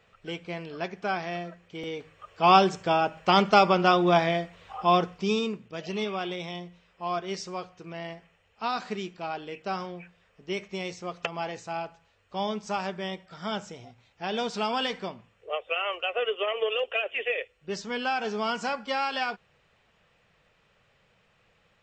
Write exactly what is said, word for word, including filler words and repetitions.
लेकिन लगता है कि कॉल्स का तांता बंधा हुआ है और तीन बजने वाले हैं और इस वक्त मैं आखिरी कॉल लेता हूं। देखते हैं इस वक्त हमारे साथ कौन साहब हैं, कहां से हैं। हेलो, अस्सलाम वालेकुम। डॉक्टर रिजवान बोल रहा हूँ कराची से। बिस्मिल्लाह रिजवान साहब, क्या हाल है आप?